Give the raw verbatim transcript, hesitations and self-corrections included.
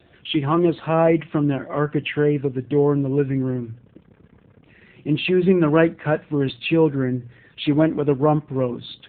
She hung his hide from the architrave of the door in the living room. In choosing the right cut for his children, she went with a rump roast,